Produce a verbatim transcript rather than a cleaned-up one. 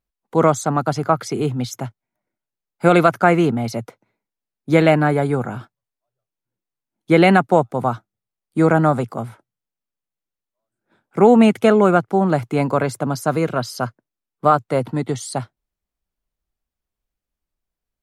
Purossa makasi kaksi ihmistä. He olivat kai viimeiset, Jelena ja Jura. Jelena Popova, Jura Novikov. Ruumiit kelluivat puunlehtien koristamassa virrassa, vaatteet mytyssä.